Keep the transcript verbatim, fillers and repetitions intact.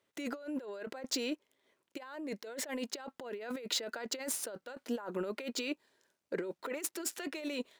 तिगोवन दवरपाची त्या नितळसाणीच्या पर्यवेक्षकाचे सतत लागणुकेची रोखडीच तुस्त केली